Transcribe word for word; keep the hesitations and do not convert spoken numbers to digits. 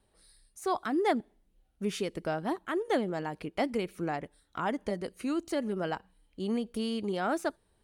So அந்த விஷயத்துக்காக அந்த விமலா கிட்ட கிரேட்ஃபுல்லாக இரு. அடுத்தது ஃப்யூச்சர் விமலா. இன்னைக்கு நீ ஆசை